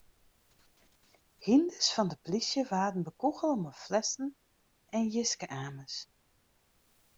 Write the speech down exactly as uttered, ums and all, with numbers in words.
Hynders fan de polysje waarden bekûgele mei flessen en jiskeamers.